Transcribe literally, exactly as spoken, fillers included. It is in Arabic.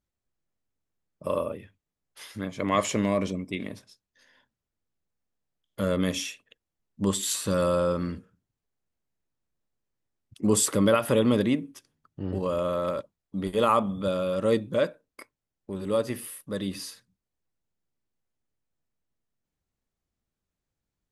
اه يا ماشي، ما اعرفش ان هو ارجنتيني اساسا. آه ماشي. بص آه بص كان بيلعب في ريال مدريد، مم. وبيلعب آه، رايت باك، ودلوقتي في باريس.